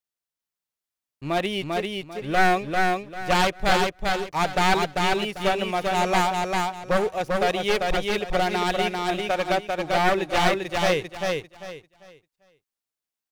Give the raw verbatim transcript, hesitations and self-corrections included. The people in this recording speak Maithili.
मरीच मरीच लौंग लौंग जायफल फल आ दालचीनी सन मसाला बहुस्तरीय फसल प्रणाली अंतर्गत उगाओल जाइत छै।